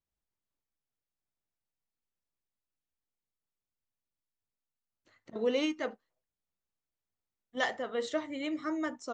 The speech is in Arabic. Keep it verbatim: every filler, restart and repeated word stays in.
طب وليه؟ طب لا، طب اشرح لي ليه محمد